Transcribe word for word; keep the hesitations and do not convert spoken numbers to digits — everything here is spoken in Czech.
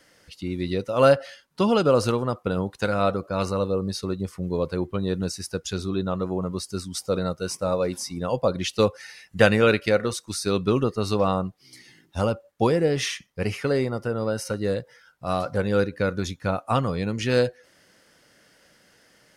chtějí vidět, ale tohle byla zrovna pneu, která dokázala velmi solidně fungovat. Je úplně jedno, jestli jste přezuli na novou nebo jste zůstali na té stávající. Naopak, když to Daniel Ricciardo zkusil, byl dotazován, hele, pojedeš rychleji na té nové sadě? A Daniel Ricciardo říká, ano, jenomže